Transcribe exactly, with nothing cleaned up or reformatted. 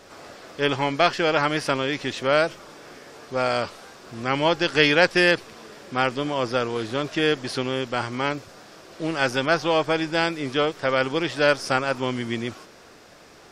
الهام بخش برای همه صنایع کشور و نماد غیرت مردم آذربایجان که بیست و نه بهمن اون عظمت رو آفریدن. اینجا تبلورش در صنعت ما می‌بینیم.